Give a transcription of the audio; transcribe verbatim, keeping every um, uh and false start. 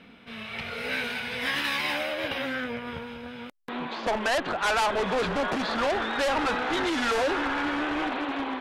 cent mètres, à l'arbre gauche, bon plus long, ferme, fini long.